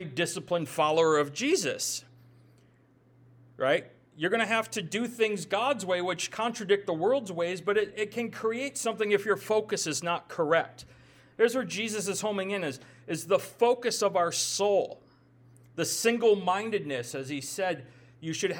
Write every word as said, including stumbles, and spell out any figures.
disciplined follower of Jesus, right? You're going to have to do things God's way, which contradict the world's ways, but it, it can create something if your focus is not correct. Here's where Jesus is homing in, is, is the focus of our soul. The single-mindedness, as he said, you should